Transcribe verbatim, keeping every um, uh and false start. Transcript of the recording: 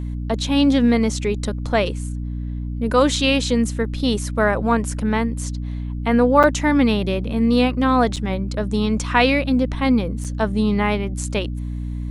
a change of ministry took place. Negotiations for peace were at once commenced, and the war terminated in the acknowledgement of the entire independence of the United States.